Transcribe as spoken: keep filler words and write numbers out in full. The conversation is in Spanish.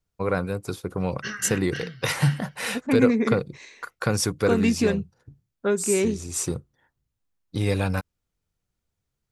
como grande, entonces fue como, se libre, pero con, con Condición. supervisión. Ok. Sí, sí, sí. Y de la nada.